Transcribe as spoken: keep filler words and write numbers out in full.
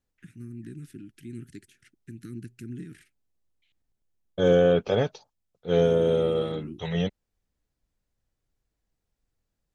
احنا عندنا في الكلين اركتكتشر انت عندك كام لاير؟ آه، تلاتة. آه، و... دومين.